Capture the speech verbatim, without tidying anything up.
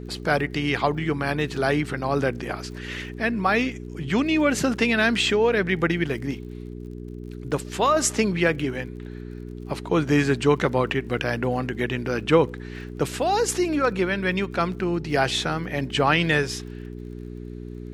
prosperity, how do you manage life and all that they ask. And my universal thing, and I'm sure everybody will agree, the first thing we are given, of course there is a joke about it, but I don't want to get into a joke. The first thing you are given when you come to the ashram and join as